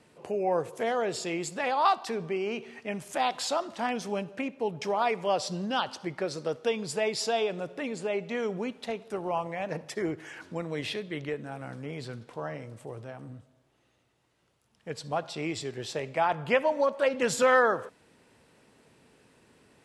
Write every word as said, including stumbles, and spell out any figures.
Poor Pharisees. They ought to be. In fact, sometimes when people drive us nuts because of the things they say and the things they do, we take the wrong attitude when we should be getting on our knees and praying for them. It's much easier to say, God, give them what they deserve.